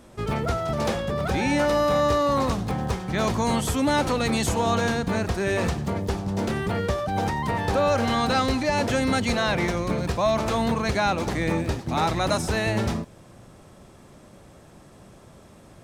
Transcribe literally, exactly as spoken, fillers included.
Io che ho consumato le mie suole per te, torno da un viaggio immaginario e porto un regalo che parla da sé.